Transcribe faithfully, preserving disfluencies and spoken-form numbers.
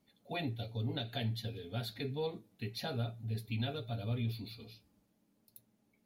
Cuenta con una cancha de basquetbol techada destinada para varios usos.